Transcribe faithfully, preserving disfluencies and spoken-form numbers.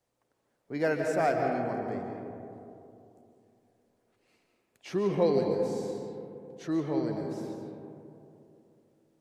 We got to decide who we want to be. True holiness. True holiness.